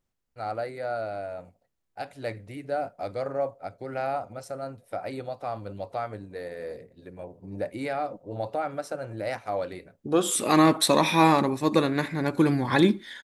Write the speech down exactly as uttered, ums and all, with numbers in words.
عليا أكلة جديدة أجرب أكلها مثلا في أي مطعم من المطاعم اللي, اللي مو- نلاقيها، ومطاعم مثلا نلاقيها حوالينا. بص انا بصراحه انا بفضل ان احنا ناكل ام علي،